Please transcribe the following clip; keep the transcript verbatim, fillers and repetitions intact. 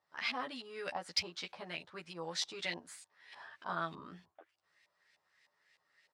how do you as a teacher connect with your students um,